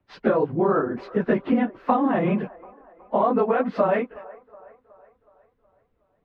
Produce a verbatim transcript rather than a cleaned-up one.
spelled words if they can't find on the website